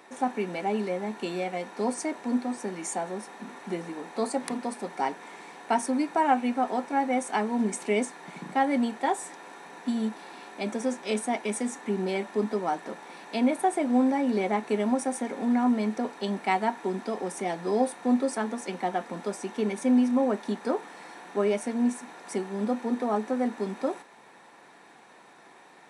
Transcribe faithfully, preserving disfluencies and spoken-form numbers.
Es la primera hilera que lleva doce puntos deslizados, digo, doce puntos total. Para subir para arriba otra vez hago mis tres cadenitas y entonces esa, ese es el primer punto alto. En esta segunda hilera queremos hacer un aumento en cada punto, o sea, dos puntos altos en cada punto. Así que en ese mismo huequito voy a hacer mi segundo punto alto del punto.